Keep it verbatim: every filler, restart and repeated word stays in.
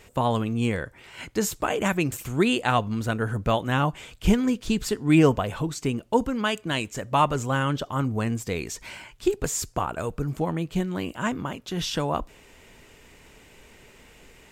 following year. Despite having three albums under her belt now, Kinley keeps it real by hosting open mic nights at Baba's Lounge on Wednesdays. Keep a spot open for me, Kinley. I might just show up.